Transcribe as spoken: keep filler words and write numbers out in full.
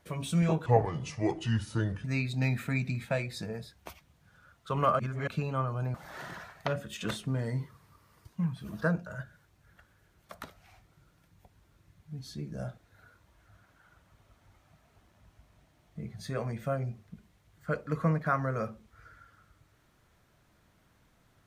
From some of your comments, what do you think these new three D faces? Because I'm not really keen on them anyway. I don't know if it's just me. Oh, there's a little dent there. You can see that. You can see it on my phone. Look on the camera, look.